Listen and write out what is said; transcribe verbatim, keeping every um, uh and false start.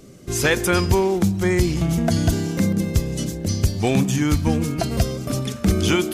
C'est un beau pays, bon Dieu bon, je